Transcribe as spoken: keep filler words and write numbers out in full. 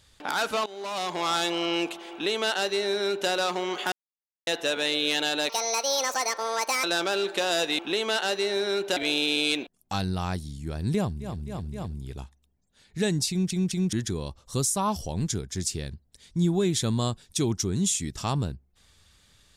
عفى الله عنك لما أذنت لهم حتى يتبين لك الذين صدقوا وتعلم الكاذب لما أذنت بين 安拉已原谅你了，认清真真执者和撒谎者之前，你为什么就准许他们